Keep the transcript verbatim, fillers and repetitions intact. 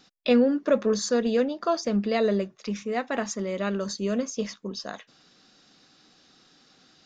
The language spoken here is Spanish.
En un propulsor iónico se emplea la electricidad para acelerar los iones y expulsar.